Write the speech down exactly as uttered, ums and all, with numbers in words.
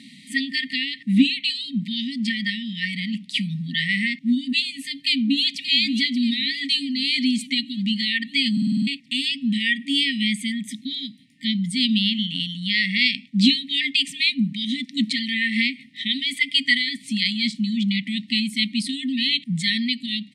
शंकर का वीडियो बहुत ज्यादा वायरल क्यों हो रहा है, वो भी इन सब के बीच में जज मालदीव ने रिश्ते को बिगाड़ते हुए एक भारतीय वेसल्स को कब्जे में ले लिया है। जियोपॉलिटिक्स में बहुत कुछ चल रहा है। हमेशा की तरह सी आई एस न्यूज नेटवर्क के इस एपिसोड में जानने को आप